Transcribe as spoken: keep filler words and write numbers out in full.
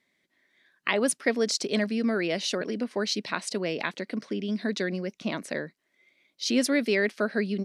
I was privileged to interview Maria shortly before she passed away after completing her journey with cancer. She is revered for her unique